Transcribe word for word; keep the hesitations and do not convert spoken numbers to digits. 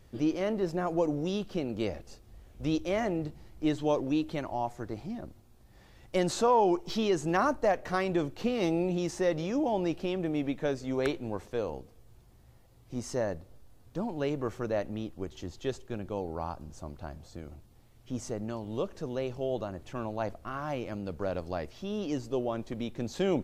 The end is not what we can get. The end is what we can offer to Him. And so He is not that kind of king. He said, you only came to me because you ate and were filled. He said, don't labor for that meat which is just going to go rotten sometime soon. He said, no, look to lay hold on eternal life. I am the bread of life. He is the one to be consumed.